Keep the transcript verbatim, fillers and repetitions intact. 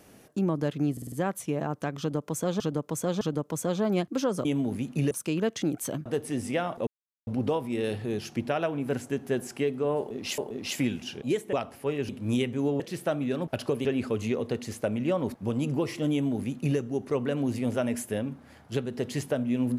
i modernizację, a także doposażenie, doposażenie, doposażenie brzozowskiej lecznicy. Decyzja o budowie szpitala uniwersyteckiego Świlczy. Jest łatwo, jeżeli nie było trzysta milionów, aczkolwiek jeżeli chodzi o te trzysta milionów, bo nikt głośno nie mówi, ile było problemów związanych z tym, żeby te trzysta milionów